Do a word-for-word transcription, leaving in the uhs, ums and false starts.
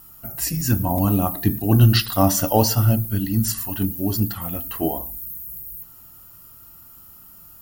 Ziese Mauer lag die Brunnenstraße außerhalb Berlins vor dem Rosenthaler Tor.